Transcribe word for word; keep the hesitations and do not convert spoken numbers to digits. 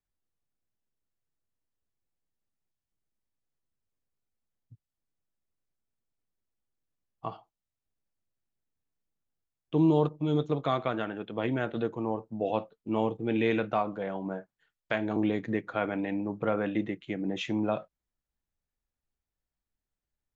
हाँ। तुम नॉर्थ में मतलब कहाँ कहाँ जाना चाहते हो भाई? मैं तो देखो नॉर्थ बहुत, नॉर्थ में लेह लद्दाख गया हूँ मैं। पैंगोंग लेक देखा है मैंने, नुब्रा वैली देखी है मैंने, शिमला।